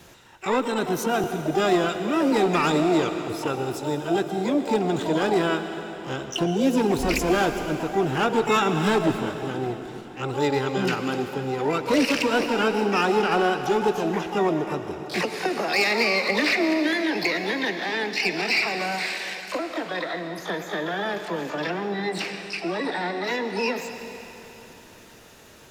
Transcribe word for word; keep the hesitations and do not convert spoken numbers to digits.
أود أن أتساءل في البداية، ما هي المعايير أستاذة نسرين التي يمكن من خلالها تمييز المسلسلات أن تكون هابطة أم هادفة يعني عن غيرها من الأعمال الفنية، وكيف تؤثر هذه المعايير على جودة المحتوى المقدم؟ يعني نحن نعلم بأننا الآن في مرحلة تعتبر المسلسلات والبرامج والإعلام هي